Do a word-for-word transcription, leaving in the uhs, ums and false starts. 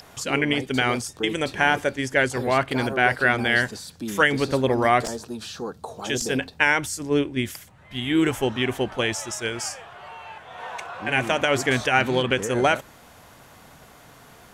underneath the mountains. Even the path that these guys are walking in the background there, framed with the little rocks. Just an absolutely beautiful, beautiful place this is. And I thought that was going to dive a little bit to the left.